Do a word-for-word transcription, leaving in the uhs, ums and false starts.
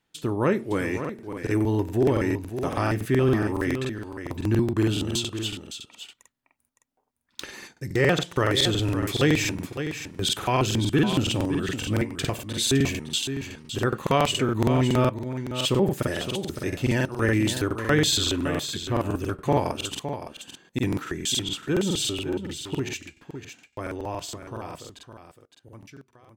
the right way, the right way they will avoid, they will avoid the high failure rate, failure rate of new businesses. businesses. The gas prices and inflation, inflation is causing business owners to make tough decisions. Their costs are going up so fast that they can't raise their prices enough to cover their cost increases. Businesses will be pushed by loss of profit.